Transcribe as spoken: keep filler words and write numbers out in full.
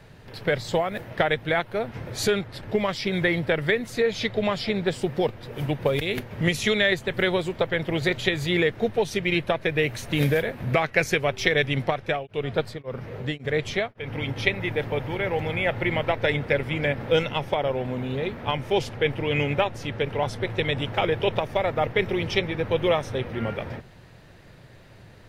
Persoane care pleacă sunt cu mașini de intervenție și cu mașini de suport după ei. Misiunea este prevăzută pentru zece zile cu posibilitate de extindere, dacă se va cere din partea autorităților din Grecia. Pentru incendii de pădure, România prima dată intervine în afara României. Am fost pentru inundații, pentru aspecte medicale, tot afară, dar pentru incendii de pădure asta e prima dată.